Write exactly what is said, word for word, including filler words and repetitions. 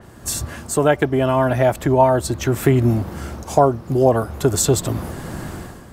So that could be an hour and a half, two hours that you're feeding hard water to the system.